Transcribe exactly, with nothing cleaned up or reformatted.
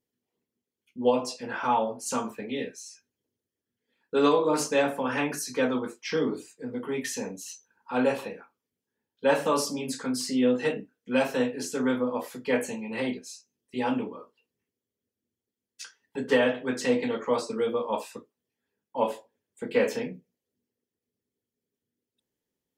what and how something is. The Logos therefore hangs together with truth in the Greek sense, aletheia. Lethos means concealed, hidden. Lethe is the river of forgetting in Hades, the underworld. The dead were taken across the river of, of forgetting,